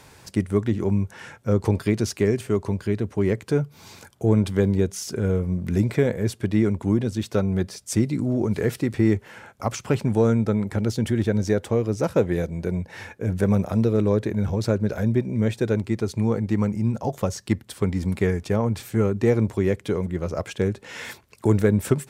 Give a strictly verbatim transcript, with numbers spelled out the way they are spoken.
Es geht wirklich um äh, konkretes Geld für konkrete Projekte. Und wenn jetzt äh, Linke, S P D und Grüne sich dann mit C D U und F D P absprechen wollen, dann kann das natürlich eine sehr teure Sache werden. Denn äh, wenn man andere Leute in den Haushalt mit einbinden möchte, dann geht das nur, indem man ihnen auch was gibt von diesem Geld, ja, und für deren Projekte irgendwie was abstellt. Und wenn fünf